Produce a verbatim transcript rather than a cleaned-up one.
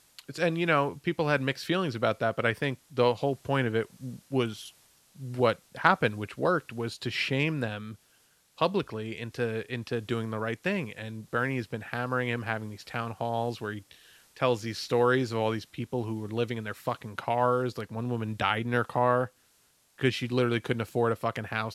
It's and, you know, people had mixed feelings about that, but I think the whole point of it was what happened, which worked, was to shame them publicly into into doing the right thing. And Bernie has been hammering him, having these town halls where he tells these stories of all these people who were living in their fucking cars. Like one woman died in her car because she literally couldn't afford a fucking house